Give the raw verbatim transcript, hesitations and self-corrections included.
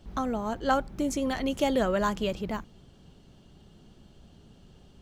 เอาเหรอแล้วจริงๆนะอันนี้แกเหลือเวลากี่อาทิตย์อะ